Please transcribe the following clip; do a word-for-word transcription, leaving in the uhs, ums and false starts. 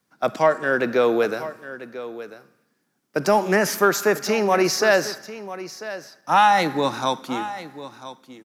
a partner to go with him. Partner to go with him. But don't miss verse fifteen, what he says. I will help you. I will help you.